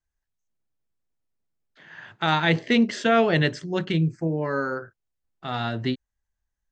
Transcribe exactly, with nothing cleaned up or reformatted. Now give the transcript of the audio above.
Uh, I think so, and it's looking for uh, the